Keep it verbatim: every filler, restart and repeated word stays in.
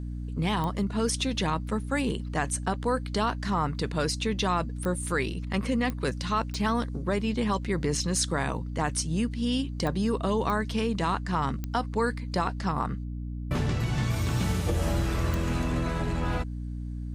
now and post your job for free. That's upwork dot com to post your job for free and connect with top talent ready to help your business grow. That's U P W O R K dot com, upwork dot com.